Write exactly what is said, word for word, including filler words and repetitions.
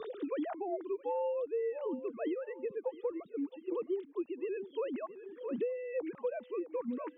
Los mayores que se conforman muchísimo tiempo y que tienen sueño de mejorar su entorno.